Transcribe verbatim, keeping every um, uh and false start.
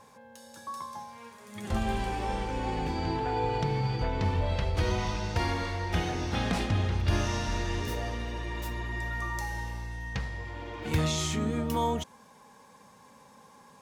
也许某